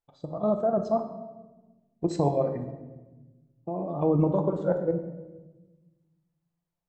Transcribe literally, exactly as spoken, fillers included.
صح اه فعلا صح. بص هو اه هو الموضوع كله في الاخر.